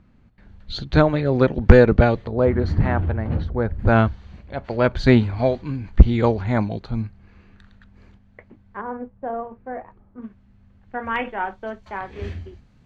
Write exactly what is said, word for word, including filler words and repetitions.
So tell me a little bit about the latest happenings with uh, epilepsy, Halton, Peel, Hamilton. Um, so for for my job, so it's J A S B